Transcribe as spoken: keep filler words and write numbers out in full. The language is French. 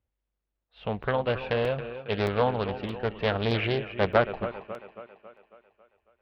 Son plan d'affaires est de vendre des hélicoptères légers à bas coût.